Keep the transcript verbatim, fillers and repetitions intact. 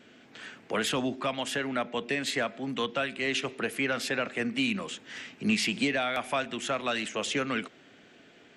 Por eso buscamos ser una potencia a punto tal que ellos prefieran ser argentinos y ni siquiera haga falta usar la disuasión o el